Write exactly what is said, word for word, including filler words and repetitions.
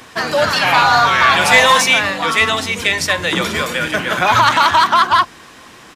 很多地方，有些东西，有些东西天生的有就有，没有就没有。